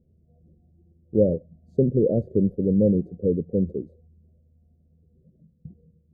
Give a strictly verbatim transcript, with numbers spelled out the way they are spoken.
Well, simply ask him for the money to pay the printers.